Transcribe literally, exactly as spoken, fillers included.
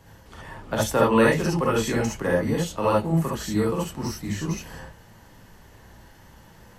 Estableix les operacions prèvies a la confecció dels postissos